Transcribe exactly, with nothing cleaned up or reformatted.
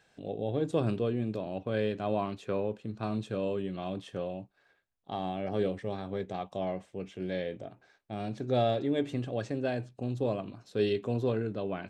我我会做很多运动，我会打网球、乒乓球、羽毛球啊，然后有时候还会打高尔夫之类的。嗯，这个因为平常我现在工作了嘛，所以工作日的晚